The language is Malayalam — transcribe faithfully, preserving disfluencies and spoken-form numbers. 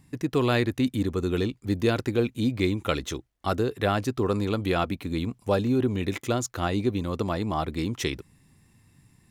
ആയിരത്തി തൊള്ളായിരത്തി ഇരുപതുകളിൽ വിദ്യാർത്ഥികൾ ഈ ഗെയിം കളിച്ചു, അത് രാജ്യത്തുടനീളം വ്യാപിക്കുകയും വലിയൊരു മിഡിൽ ക്ലാസ് കായിക വിനോദമായി മാറുകയും ചെയ്തു.